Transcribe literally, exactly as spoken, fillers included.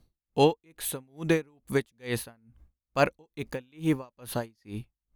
ਉਹ ਇੱਕ ਸਮੂਹ ਦੇ ਰੂਪ ਵਿੱਚ ਗਏ ਸਨ, ਪਰ ਉਹ ਇਕੱਲੀ ਹੀ ਵਾਪਸ ਆਈ ਸੀ।